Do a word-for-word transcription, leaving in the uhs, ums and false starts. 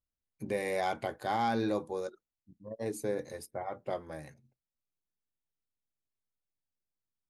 de atacarlo, poder ese, exactamente.